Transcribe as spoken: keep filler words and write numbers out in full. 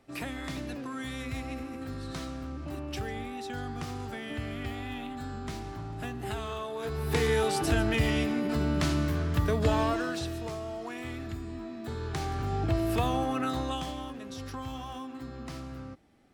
Carry the breeze, the trees are moving, and how it feels to me. The water's flowing, flowing along and strong.